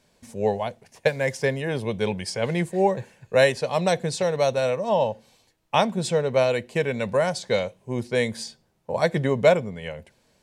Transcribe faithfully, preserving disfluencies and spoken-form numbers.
For why, ten next ten years, it'll be seventy-four, right? So I'm not concerned about that at all. I'm concerned about a kid in Nebraska who thinks, oh, I could do it better than the young turkey.